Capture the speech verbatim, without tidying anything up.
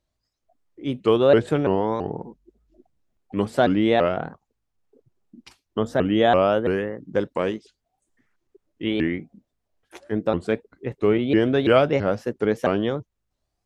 Y todo eso no, no salía, no salía de- del país. Y entonces estoy viviendo ya desde hace tres años